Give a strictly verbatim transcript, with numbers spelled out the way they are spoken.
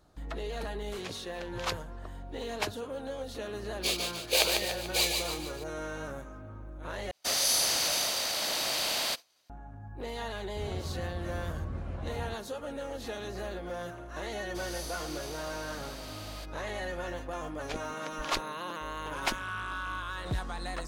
Never let it